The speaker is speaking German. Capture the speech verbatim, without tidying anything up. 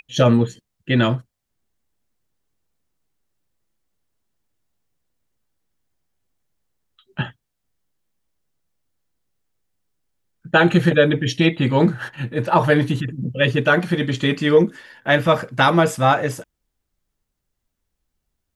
schauen muss. Genau. Danke für deine Bestätigung. Jetzt, auch wenn ich dich jetzt unterbreche, danke für die Bestätigung. Einfach, damals war es